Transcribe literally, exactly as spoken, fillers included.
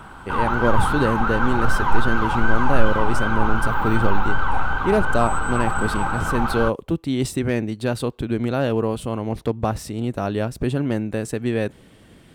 è ancora studente, millesettecentocinquanta euro vi sembrano un sacco di soldi. In realtà non è così, nel senso tutti gli stipendi già sotto i duemila euro sono molto bassi in Italia, specialmente se vivete